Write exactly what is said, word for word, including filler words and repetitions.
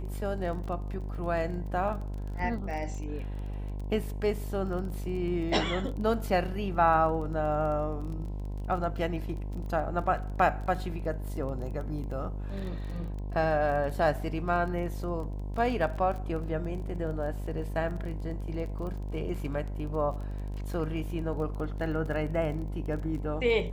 è un po' più cruenta Eh beh, sì. e spesso non si, non, non si arriva a una, a una, pianific- cioè una pa- pa- pacificazione, capito? Mm, mm. Eh, cioè si rimane su... Poi i rapporti ovviamente devono essere sempre gentili e cortesi, ma è tipo il sorrisino col coltello tra i denti, capito? Sì,